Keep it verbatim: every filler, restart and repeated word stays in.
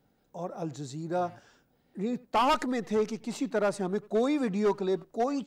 और अल जजीरा ये ताक में थे कि किसी तरह से हमें कोई वीडियो क्लिप, कोई